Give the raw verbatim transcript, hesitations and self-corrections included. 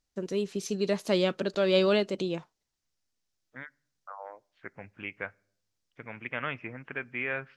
Bastante difícil ir hasta allá, pero todavía hay boletería. Mm, No, se complica. Se complica, ¿no? Y si es en tres días,